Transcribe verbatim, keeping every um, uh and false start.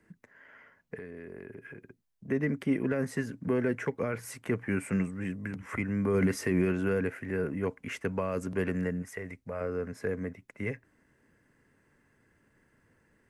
Ee, Dedim ki ulan siz böyle çok artistik yapıyorsunuz. Biz, biz bu filmi böyle seviyoruz. Böyle film yok işte bazı bölümlerini sevdik bazılarını sevmedik diye.